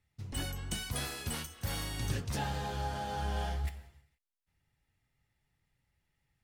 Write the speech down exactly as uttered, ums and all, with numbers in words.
The Duck.